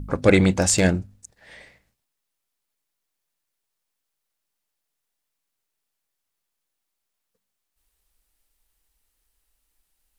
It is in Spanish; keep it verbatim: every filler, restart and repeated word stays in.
por, por imitación.